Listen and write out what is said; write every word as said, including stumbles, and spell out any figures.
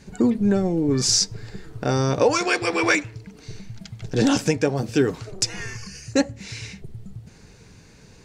Who knows? Uh, oh, wait, wait, wait, wait, wait! I did not think that went through.